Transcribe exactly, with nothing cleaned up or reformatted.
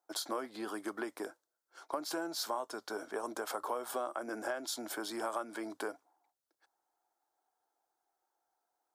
als neugierige Blicke. Constance wartete, während der Verkäufer einen Hanson für sie heranwinkte.